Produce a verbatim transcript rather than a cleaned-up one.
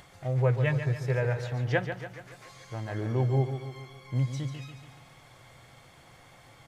On voit bien que c'est la version Jump. Là, on a le logo mythique